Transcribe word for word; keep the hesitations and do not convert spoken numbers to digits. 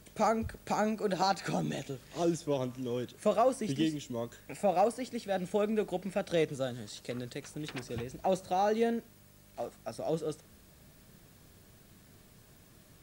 Punk, Punk und Hardcore-Metal. Alles vorhanden, Leute. Voraussichtlich, voraussichtlich werden folgende Gruppen vertreten sein. Ich kenne den Text nicht, muss ja lesen. Australien, also aus Australien.